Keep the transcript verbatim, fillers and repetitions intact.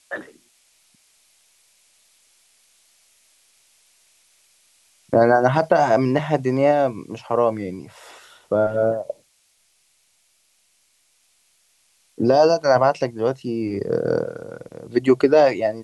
يعني انا حتى من الناحيه الدينيه مش حرام يعني. ف لا لا، ده انا ابعت لك دلوقتي آه، فيديو كده يعني.